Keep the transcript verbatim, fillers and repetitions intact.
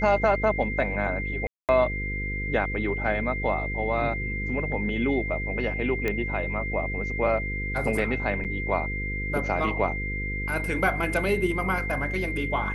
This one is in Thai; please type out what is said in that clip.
ถ้าถ้าถ้าผมแต่งงานนะพี่ผมก็อยากไปอยู่ไทยมากกว่า เพราะว่าอืสมมติว่าผมมีลูกอะผมก็อยากให้ลูกเรียนที่ไทยมากกว่า ผมรู้สึกว่าการโรศึงกเรียนษาที่ไทยมันดีกว่า แบศึบกษาเราดีกว่า อ่าถึงแบบมันจะไม่ได้ดีมากๆ แต่มันก็ยังดีกว่า